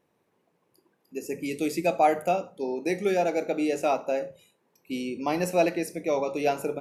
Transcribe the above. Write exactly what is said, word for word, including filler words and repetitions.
जैसे कि ये तो इसी का पार्ट था, तो देख लो यार अगर कभी ऐसा आता है कि माइनस वाले केस में क्या होगा, तो ये आंसर